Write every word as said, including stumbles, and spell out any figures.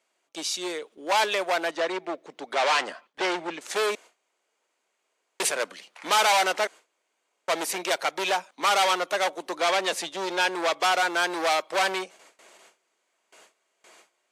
Kishie wale wanajaribu kutugawanya, they will fail miserably. Mara wanataka kwa misingi ya kabila, mara wanataka kutugawanya sijui nani wa bara nani wa pwani.